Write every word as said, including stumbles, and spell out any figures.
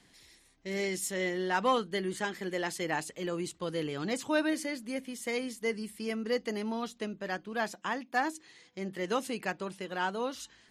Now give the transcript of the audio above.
Es eh, la voz de Luis Ángel de las Heras, el obispo de León. Es jueves, es dieciséis de diciembre, tenemos temperaturas altas, entre doce y catorce grados,